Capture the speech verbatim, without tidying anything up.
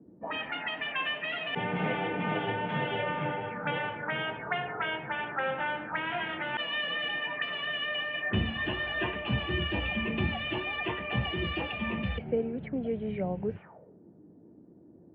Terceiro e último dia de jogos.